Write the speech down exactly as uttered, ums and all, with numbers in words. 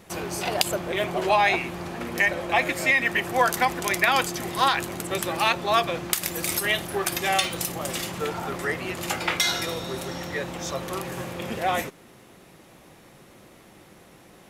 I got something in Hawaii. And I could stand here before comfortably. Now it's too hot because the hot lava is transported down this way. The, the radiant field where you get sunburn? Yeah. I